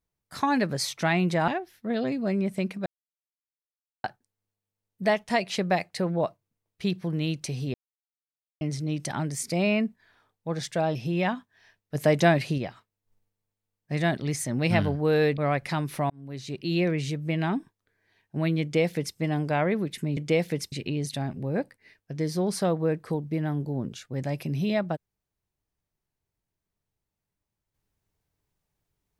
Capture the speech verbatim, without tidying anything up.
kind of a strange art, really, when you think about it. But that takes you back to what people need to hear. Australians need to understand what Australia hear, but they don't hear. They don't listen. We have mm. a word where I come from, was your ear is your binang. And when you're deaf, it's binangari, which means you're deaf, it's your ears don't work. But there's also a word called binangunj, where they can hear, but